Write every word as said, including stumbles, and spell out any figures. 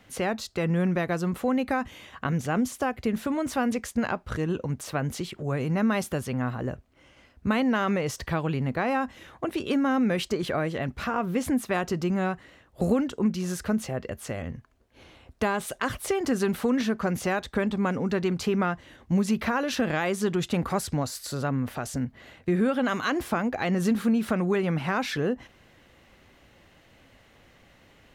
Konzert der Nürnberger Symphoniker am Samstag, den fünfundzwanzigsten April um zwanzig Uhr in der Meistersingerhalle. Mein Name ist Caroline Geier und wie immer möchte ich euch ein paar wissenswerte Dinge rund um dieses Konzert erzählen. Das achtzehnte Sinfonische Konzert könnte man unter dem Thema musikalische Reise durch den Kosmos zusammenfassen. Wir hören am Anfang eine Sinfonie von William Herschel.